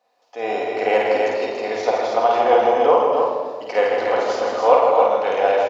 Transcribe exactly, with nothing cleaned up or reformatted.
de creer que, que eres la persona más libre del mundo y creer que tu país es mejor, cuando en realidad